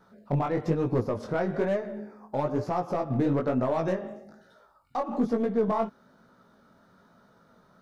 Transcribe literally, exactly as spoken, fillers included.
हमारे चैनल को सब्सक्राइब करें और साथ साथ बेल बटन दबा दें। अब कुछ समय के बाद